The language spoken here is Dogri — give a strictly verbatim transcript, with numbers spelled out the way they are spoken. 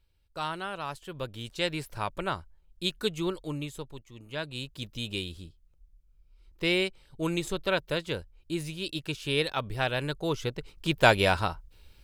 कान्हा राश्ट्री बगीचै दी स्थापना इक जून उन्नी सौ पचुंजा गी कीती गेई ही ते उन्नी सौ तरहत्तर च इसगी इक शेर अभयारण्य घोशत कीता गेआ हा।